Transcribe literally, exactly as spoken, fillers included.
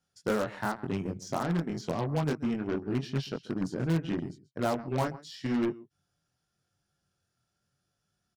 that are happening inside of me. So I want to be in relationship to these energies, and I want to